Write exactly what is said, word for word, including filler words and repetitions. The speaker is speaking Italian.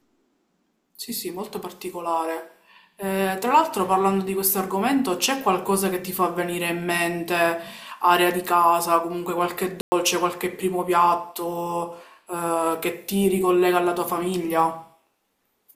Sì, sì, molto particolare. Eh, tra l'altro, parlando di questo argomento, c'è qualcosa che ti fa venire in mente, area di casa, comunque qualche dolce, qualche primo piatto, eh, che ti ricollega alla tua famiglia?